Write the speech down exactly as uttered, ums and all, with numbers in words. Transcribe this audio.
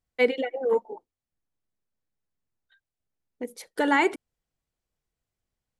मेरी लाइन हो। अच्छा, कल आए थे।